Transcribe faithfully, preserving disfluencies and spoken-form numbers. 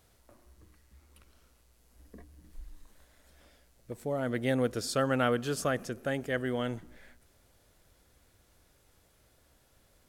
Before I begin with the sermon, I would just like to thank everyone